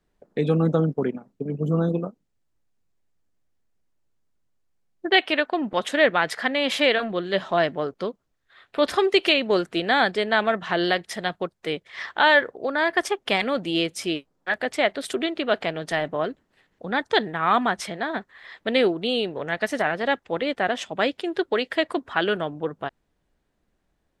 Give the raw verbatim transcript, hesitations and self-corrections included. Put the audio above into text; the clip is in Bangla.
এই জন্যই তো আমি পড়ি না, তুমি বুঝো না এগুলো? দেখ, এরকম বছরের মাঝখানে এসে এরকম বললে হয় বলতো? প্রথম দিকেই বলতি না যে না আমার ভাল লাগছে না পড়তে। আর ওনার কাছে কেন দিয়েছি? ওনার কাছে এত স্টুডেন্টই বা কেন যায় বল? ওনার তো নাম আছে না। মানে উনি, ওনার কাছে যারা যারা পড়ে তারা সবাই কিন্তু পরীক্ষায় খুব ভালো নম্বর পায়।